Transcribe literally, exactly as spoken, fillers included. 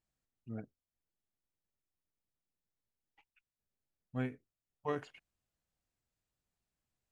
Ouais. Oui. Ouais,